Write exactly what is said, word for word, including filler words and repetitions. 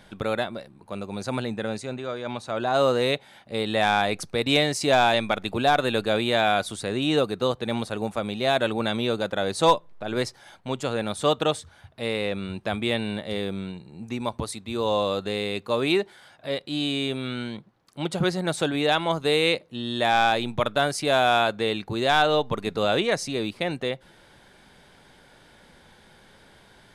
El programa, cuando comenzamos la intervención, digo, habíamos hablado de eh, la experiencia en particular, de lo que había sucedido, que todos tenemos algún familiar, algún amigo que atravesó, tal vez muchos de nosotros eh, también eh, dimos positivo de COVID eh, y mm, muchas veces nos olvidamos de la importancia del cuidado porque todavía sigue vigente.